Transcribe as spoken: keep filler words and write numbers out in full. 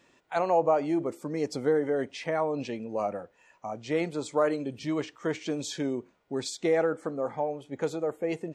I don't know about you, but for me it's a very, very challenging letter. Uh, James is writing to Jewish Christians who were scattered from their homes because of their faith in